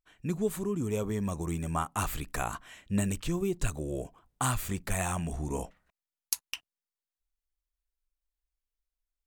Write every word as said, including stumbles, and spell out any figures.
nĩguo bũrũri ũrĩa wĩ magũrũ-inĩ ma Afrika na nĩkĩo wĩtagwo Afrika ya mũhuro.